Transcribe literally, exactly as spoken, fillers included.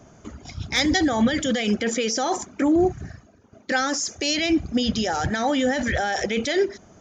and the normal to the interface of true transparent media. Now you have uh, written